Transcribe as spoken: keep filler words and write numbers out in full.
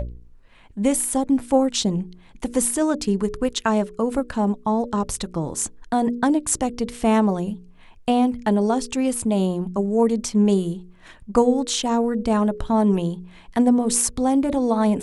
This sudden fortune, the facility with which I have overcome all obstacles, an unexpected family, and an illustrious name awarded to me, gold showered down upon me, and the most splendid alliance